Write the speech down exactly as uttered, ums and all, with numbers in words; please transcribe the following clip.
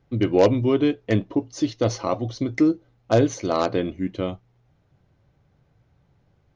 beworben wurde, entpuppt sich das Haarwuchsmittel als Ladenhüter.